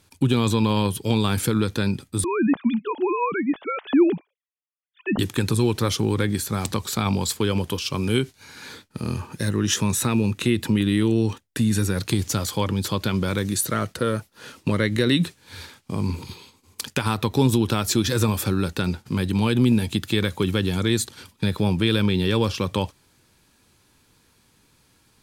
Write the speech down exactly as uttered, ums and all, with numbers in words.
ugyanazon az online felületen zajlik, mint ahol a regisztráció. Egyébként az oltásról regisztráltak száma az folyamatosan nő. Erről is van számom, két millió tízezer-kétszázharminchat ember regisztrált ma reggelig. Tehát a konzultáció is ezen a felületen megy majd. Mindenkit kérek, hogy vegyen részt, akinek van véleménye, javaslata,